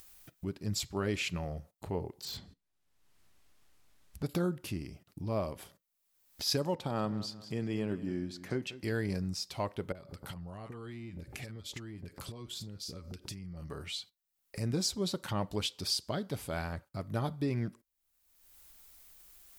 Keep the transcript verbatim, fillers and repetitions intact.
with inspirational quotes. The third key, love. Several times in the interviews, Coach Arians talked about the camaraderie, the chemistry, the closeness of the team members. And this was accomplished despite the fact of not being